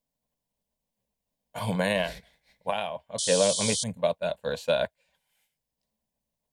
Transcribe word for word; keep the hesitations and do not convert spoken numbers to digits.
Oh man. Wow. Okay, let, let me think about that for a sec.